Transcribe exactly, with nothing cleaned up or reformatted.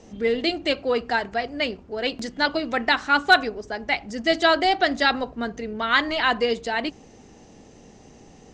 building ते कोई कार्रवाई नहीं हो रही, जितना कोई बड़ा हादसा भी हो सकता है, जिससे चलते पंजाब मुख्यमंत्री मान ने आदेश जारी